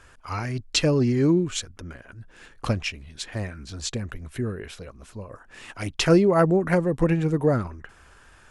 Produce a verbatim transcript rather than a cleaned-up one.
"I tell you," said the man, clenching his hands and stamping furiously on the floor, "I tell you I won't have her put into the ground."